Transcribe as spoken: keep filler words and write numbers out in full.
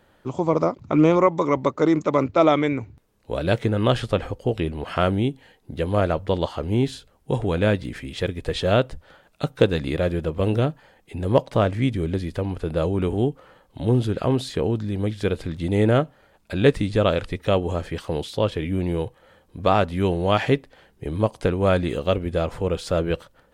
الخفر ده المهم ربك ربك كريم طبعا طلع منه. ولكن الناشط الحقوقي المحامي جمال عبد الله خميس وهو لاجئ في شرق تشات أكد لراديو دبنجة إن مقطع الفيديو الذي تم تداوله منذ الأمس يعود لمجزرة الجنينة التي جرى ارتكابها في خمسة عشر يونيو بعد يوم واحد من مقتل والي غرب دارفور السابق